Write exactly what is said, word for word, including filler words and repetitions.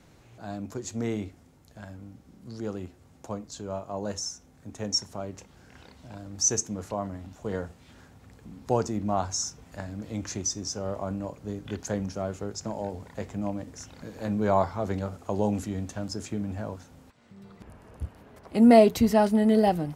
um, which may um, really point to a, a less intensified um, system of farming where body mass um, increases are, are not the, the prime driver. It's not all economics, and we are having a, a long view in terms of human health. In May two thousand eleven,